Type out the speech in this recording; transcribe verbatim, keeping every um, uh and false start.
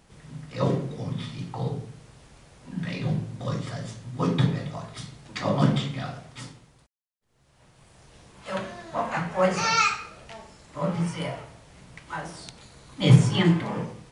Eu consigo, tenho coisas muito melhores que eu não tinha antes. Eu, pouca coisa, vou dizer, mas me sinto